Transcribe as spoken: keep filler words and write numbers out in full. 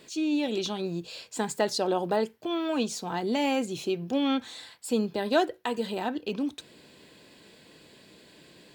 les gens ils s'installent sur leur balcon, ils sont à l'aise, il fait bon, c'est une période agréable et donc